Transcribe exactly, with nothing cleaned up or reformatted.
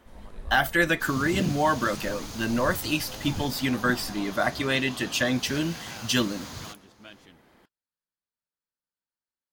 After the Korean War broke out, the Northeast People's University evacuated to Changchun, Jilin.